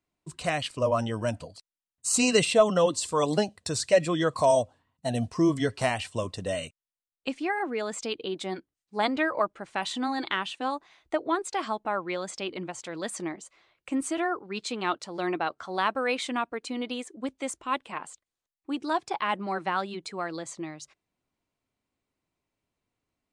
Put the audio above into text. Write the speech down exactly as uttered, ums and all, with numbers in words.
cash flow on your rentals. See the show notes for a link to schedule your call and improve your cash flow today. If you're a real estate agent, lender, or professional in Asheville that wants to help our real estate investor listeners, consider reaching out to learn about collaboration opportunities with this podcast. We'd love to add more value to our listeners.